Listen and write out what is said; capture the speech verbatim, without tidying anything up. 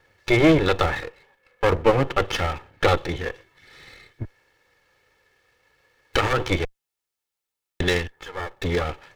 कि ये लता है और बहुत अच्छा गाती है। कहाँ की है? ने जवाब दिया